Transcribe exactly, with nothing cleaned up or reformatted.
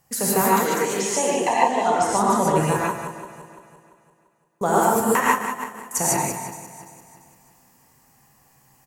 Society is safe and responsibility. Love, tag.